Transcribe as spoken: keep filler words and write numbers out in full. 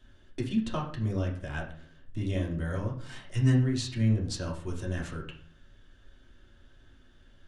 "If you talk to me like that," began Beryl, and then restrained himself with an effort.